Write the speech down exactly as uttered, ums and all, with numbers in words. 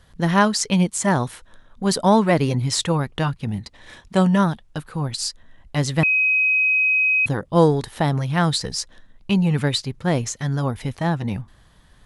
The house in itself was already an historic document, though not, of course, as other old family houses in University Place and Lower Fifth Avenue.